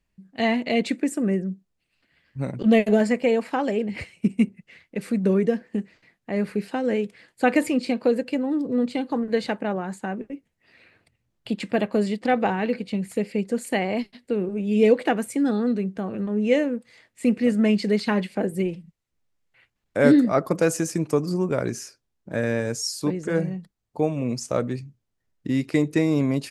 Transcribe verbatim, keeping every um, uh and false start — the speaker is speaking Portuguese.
É, é tipo isso mesmo. O negócio é que aí eu falei, né? Eu fui doida. Aí eu fui e falei. Só que assim, tinha coisa que não, não tinha como deixar pra lá, sabe? Que tipo era coisa de trabalho, que tinha que ser feito certo. E eu que tava assinando, então eu não ia simplesmente deixar de fazer. É, acontece isso em todos os lugares. É Pois super é. comum, sabe? E quem tem em mente